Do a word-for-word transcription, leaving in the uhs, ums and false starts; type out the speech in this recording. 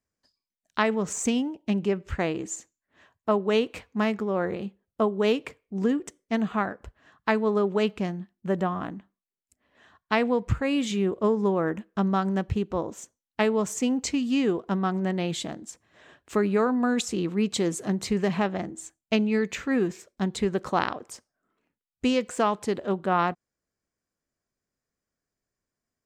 I will sing and give praise. Awake, my glory. Awake, lute and harp. I will awaken the dawn. I will praise you, O Lord, among the peoples. I will sing to you among the nations. For your mercy reaches unto the heavens, and your truth unto the clouds. Be exalted, O God,